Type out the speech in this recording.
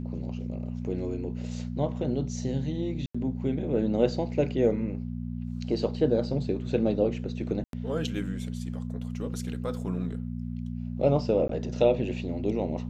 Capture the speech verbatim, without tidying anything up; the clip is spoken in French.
coup, non, j'ai mal employé le mauvais mot. Non, après, une autre série que j'ai beaucoup aimé, ouais, une récente là qui est, euh, qui est sortie la dernière saison, c'est How to Sell My Dog, je sais pas si tu connais. Ouais, je l'ai vue celle-ci par contre, tu vois, parce qu'elle est pas trop longue. Ouais, non, c'est vrai, elle était très rapide, j'ai fini en deux jours, moi, je